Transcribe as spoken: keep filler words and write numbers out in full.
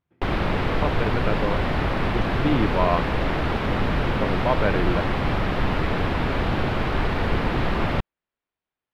Patteri vetää tuolla viivaa tuohon paperille.